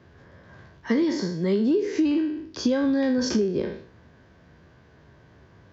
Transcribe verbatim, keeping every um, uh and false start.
алиса найди фильм темное наследие